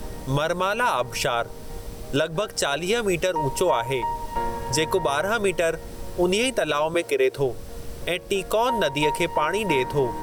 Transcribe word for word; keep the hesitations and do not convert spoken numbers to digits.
मरमाला आबशार लॻभॻि चालीह मीटर ऊचो आहे जेको ॿारहं मीटर उन्हीअ तलाउ में किरे थो ऐं टीकॉन नदीअ खे पाणी ॾिए थो।